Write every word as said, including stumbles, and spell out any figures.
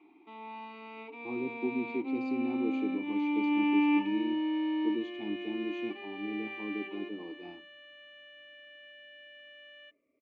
حال خوبی که کسی نباشه باهاش قسمتش کنی، خودش کم کم میشه عامل حال بد آدم.